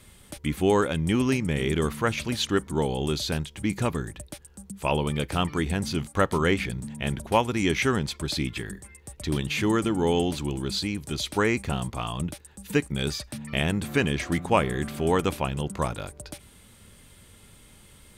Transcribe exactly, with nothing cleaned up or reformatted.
before a newly made or freshly stripped roll is sent to be covered, following a comprehensive preparation and quality assurance procedure to ensure the rolls will receive the spray compound, thickness, and finish required for the final product.